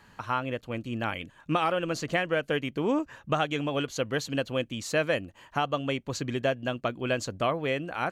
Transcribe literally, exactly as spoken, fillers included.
hangin at twenty-nine. Maaraw naman sa Canberra thirty-two, bahagyang maulap sa Brisbane at twenty-seven, habang may posibilidad ng pag-ulan sa Darwin at